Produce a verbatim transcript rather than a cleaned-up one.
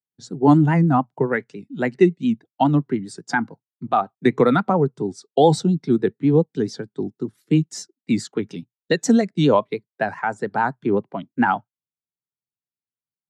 So won't line up correctly like they did on our previous example. But the Corona Power Tools also include the Pivot Placer tool to fix this quickly. Let's select the object that has the bad pivot point now.